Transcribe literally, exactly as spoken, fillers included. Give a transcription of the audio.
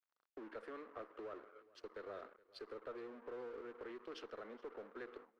Ubicación actual, soterrada. Se trata de un pro, de proyecto de soterramiento completo.